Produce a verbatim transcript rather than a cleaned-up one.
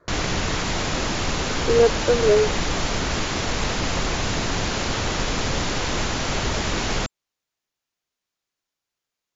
Не отправляй.